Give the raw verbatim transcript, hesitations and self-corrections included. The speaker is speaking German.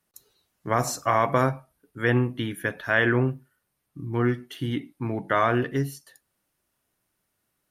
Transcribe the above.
Was aber, wenn die Verteilung multimodal ist?